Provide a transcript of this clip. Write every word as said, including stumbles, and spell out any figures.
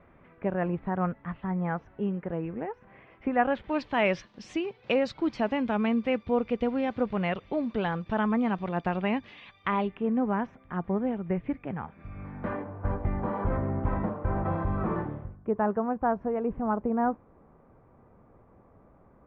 que realizaron hazañas increíbles? Si la respuesta es sí, escucha atentamente porque te voy a proponer un plan para mañana por la tarde al que no vas a poder decir que no. ¿Qué tal? ¿Cómo estás? Soy Alicia Martínez.